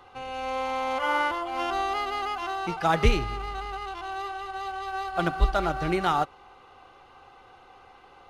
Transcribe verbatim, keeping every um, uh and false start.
એ કાઢી અને પોતાના ધણીના હાથ